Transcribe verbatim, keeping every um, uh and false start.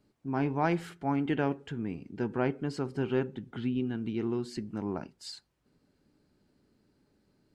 My wife pointed out to me the brightness of the red, green and yellow signal lights.